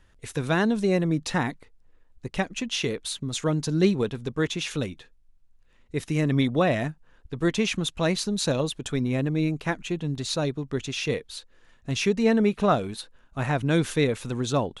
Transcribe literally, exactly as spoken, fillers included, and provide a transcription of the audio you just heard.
If the van of the enemy tack, the captured ships must run to leeward of the British fleet. If the enemy wear, the British must place themselves between the enemy and captured and disabled British ships, and should the enemy close, I have no fear for the result.